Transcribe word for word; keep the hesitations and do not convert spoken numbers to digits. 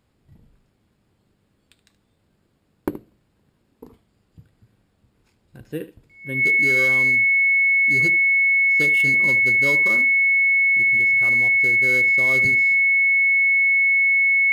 That's it. Then get your um, your hook section of the Velcro. You can just cut them off to various sizes